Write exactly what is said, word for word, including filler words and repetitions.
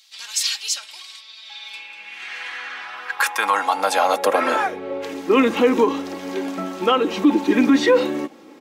나랑 사귀자고? 그때 널 만나지 않았더라면 너는 살고 나는 죽어도 되는 것이야?